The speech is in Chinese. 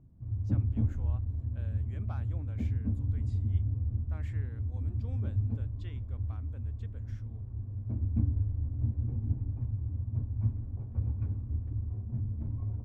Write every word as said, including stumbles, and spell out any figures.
像比如说，呃，原版用的是左对齐，但是我们中文的这个版本的这本书，